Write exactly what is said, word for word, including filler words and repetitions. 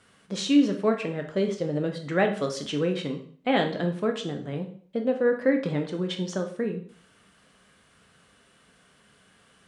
The shoes of fortune had placed him in the most dreadful situation, and, unfortunately, it never occurred to him to wish himself free.